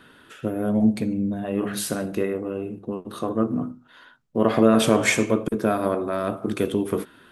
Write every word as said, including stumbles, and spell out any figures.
فممكن يروح السنة الجاية بقى يكون اتخرجنا، وأروح بقى أشرب الشربات بتاعها ولا آكل جاتوه.